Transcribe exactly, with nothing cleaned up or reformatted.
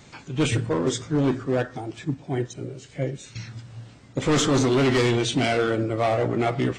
The district court was clearly correct on two points in this case. The first was that litigating this matter in Nevada would not be